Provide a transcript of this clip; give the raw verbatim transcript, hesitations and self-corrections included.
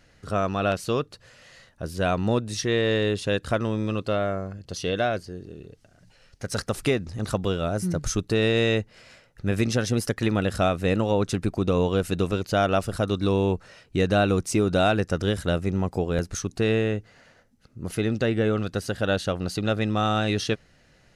מה לעשות? אז זה המוד ש... שהתחלנו ממנו את השאלה, אז אתה צריך לתפקד, אין לך ברירה, אז אתה פשוט מבין שאנשים מסתכלים עליך, ואין הוראות של פיקוד העורף, ודובר צהל, אף אחד עוד לא ידע להוציא הודעה, לתדרך, להבין מה קורה, אז פשוט מפעילים את ההיגיון ואת השכל הישר, ונסים להבין מה יושב.